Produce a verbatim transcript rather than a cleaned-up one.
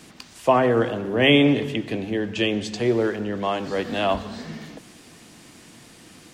Fire and Rain, if you can hear James Taylor in your mind right now.